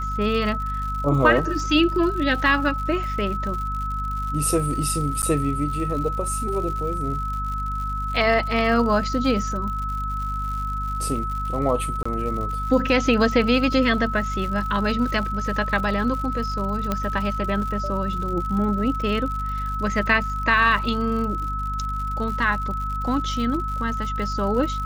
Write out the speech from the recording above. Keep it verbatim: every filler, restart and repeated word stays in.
terceira. Uhum. quatro, cinco já tava perfeito. E você vive de renda passiva depois, né? É, é, eu gosto disso. Sim, é um ótimo planejamento. Porque assim, você vive de renda passiva, ao mesmo tempo você está trabalhando com pessoas, você está recebendo pessoas do mundo inteiro, você está tá em contato contínuo com essas pessoas